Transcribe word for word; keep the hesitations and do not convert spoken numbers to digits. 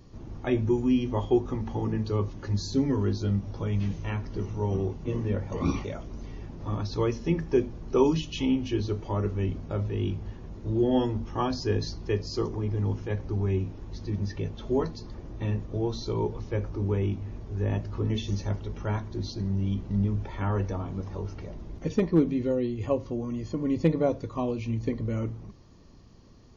I believe, a whole component of consumerism playing an active role in their health care. Uh, so I think that those changes are part of a of a long process that's certainly going to affect the way students get taught and also affect the way that clinicians have to practice in the new paradigm of healthcare. I think it would be very helpful when you th- when you think about the college and you think about